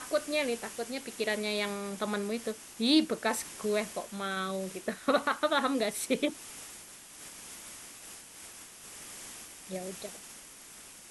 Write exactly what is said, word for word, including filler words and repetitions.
takutnya nih, takutnya pikirannya yang temanmu itu, ih bekas gue kok mau gitu. Paham gak sih? Ya udah.